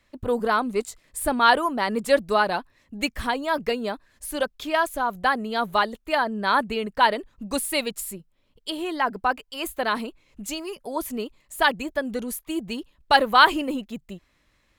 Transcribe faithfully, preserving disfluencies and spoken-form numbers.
Programme ਵਿੱਚ ਸਮਾਰੋਹ manager ਦੁਆਰਾ ਦਿਖਾਈਆਂ ਗਈਆਂ ਸੁਰੱਖਿਆ ਸਾਵਧਾਨੀਆਂ ਵੱਲ ਧਿਆਨ ਨਾ ਦੇਣ ਕਾਰਨ ਗੁੱਸੇ ਵਿੱਚ ਸੀ। ਇਹ ਲਗਭਗ ਇਸ ਤਰ੍ਹਾਂ ਹੈ ਜਿਵੇਂ ਉਸ ਨੇ ਸਾਡੀ ਤੰਦਰੁਸਤੀ ਦੀ ਪਰਵਾਹ ਹੀ ਨਹੀਂ ਕੀਤੀ!